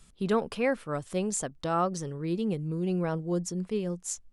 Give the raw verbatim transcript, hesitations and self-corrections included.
He don't care for a thing 'cept dogs and reading and mooning round woods and fields.